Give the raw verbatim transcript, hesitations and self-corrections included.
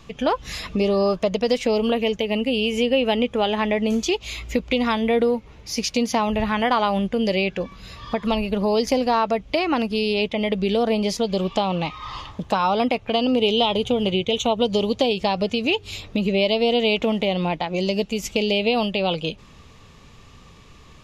ఇట్లో మీరు పెద్ద పెద్ద షోరూంలోకి వెళ్తే కనుక ఈజీగా ఇవన్నీ ట్వెల్వ్ హండ్రెడ్ నుంచి fifteen hundred sixteen seventeen hundred అలా ఉంటుంది రేటు. బట్ మనకి ఇక్కడ హోల్సేల్ కాబట్టే మనకి ఎయిట్ హండ్రెడ్ బిలో రేంజెస్లో దొరుకుతూ ఉన్నాయి. కావాలంటే ఎక్కడైనా మీరు వెళ్ళి అడిగి చూడండి, రీటైల్ షాప్లో దొరుకుతాయి. కాబట్టి ఇవి మీకు వేరే వేరే రేటు ఉంటాయి అనమాట. వీళ్ళ దగ్గర తీసుకెళ్ళేవే ఉంటాయి వాళ్ళకి.